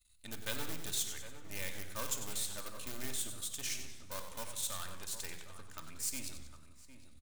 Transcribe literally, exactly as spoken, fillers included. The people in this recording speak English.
In the Bellary district, the agriculturists have a curious superstition about prophesying the state of the coming season.